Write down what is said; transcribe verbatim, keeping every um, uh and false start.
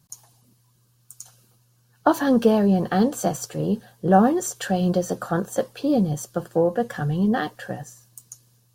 Of Hungarian ancestry, Lawrence trained as a concert pianist before becoming an actress.